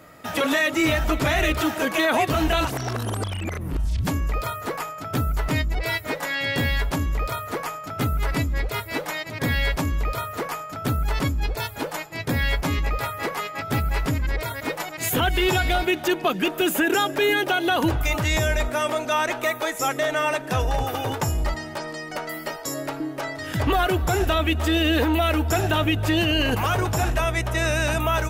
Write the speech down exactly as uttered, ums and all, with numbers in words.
चले जी दोपहर चुक के हो बंदा साडी रगां विच भगत शराबियां दा लहू किंजे अणका वंगार के कोई साडे नाल खाऊ मारू कंधा विच मारू कंधा विच मारू कंधा विच मारू